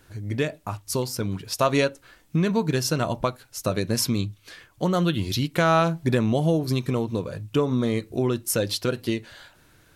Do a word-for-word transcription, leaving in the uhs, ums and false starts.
kde a co se může stavět, nebo kde se naopak stavět nesmí. On nám totiž říká, kde mohou vzniknout nové domy, ulice, čtvrti